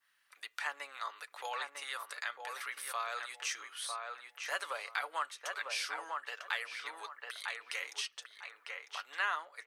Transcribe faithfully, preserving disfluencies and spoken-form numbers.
depending on the quality of the M P three file you choose. That way I wanted to ensure that I really would be engaged. But now it